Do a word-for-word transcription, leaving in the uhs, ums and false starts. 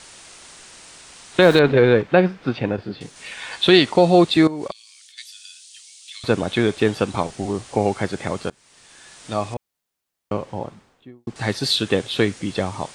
对对对对，那个是之前的事情，所以过后就呃开始调整嘛，就是健身跑步过后开始调整，然后呃哦就还是十点睡比较好。